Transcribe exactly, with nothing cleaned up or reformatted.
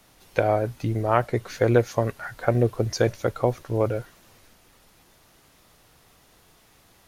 da die Marke Quelle von Acando Concert verkauft wurde.